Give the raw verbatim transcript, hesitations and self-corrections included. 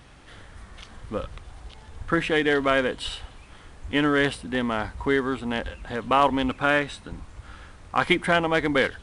But appreciate everybody that's interested in my quivers and that have bought them in the past, and I keep trying to make them better.